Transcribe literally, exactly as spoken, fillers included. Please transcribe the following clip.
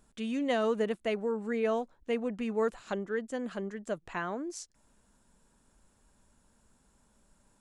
Do you know that if they were real, they would be worth hundreds and hundreds of pounds?